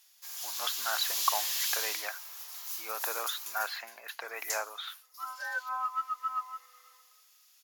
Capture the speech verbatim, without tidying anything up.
Unos nacen con estrella y otros nacen estrellados.